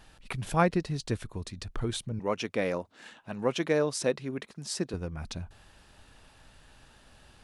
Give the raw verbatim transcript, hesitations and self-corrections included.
He confided his difficulty to postman Roger Gale, and Roger Gale said he would consider the matter.